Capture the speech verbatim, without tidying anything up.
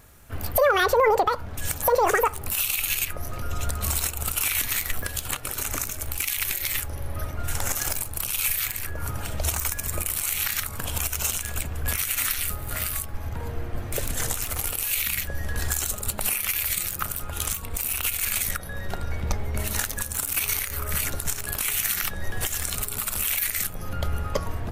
今天我们来吃糯米纸贝，先吃一个黄色。